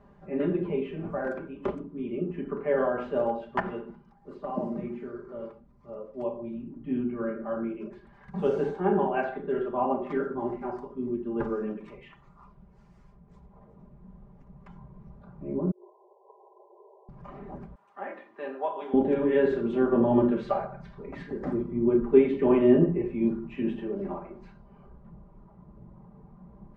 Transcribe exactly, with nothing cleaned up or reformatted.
an invocation prior to each meeting to prepare ourselves for the, the solemn nature of, of what we do during our meetings. So at this time, I'll ask if there's a volunteer among council who would deliver an invocation. Anyone? All right, then what we will do is observe a moment of silence, please. If you would please join in if you choose to in the audience.